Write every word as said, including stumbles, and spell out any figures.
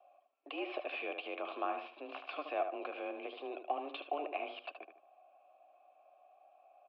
Dies führt jedoch meistens zu sehr ungewöhnlichen und unecht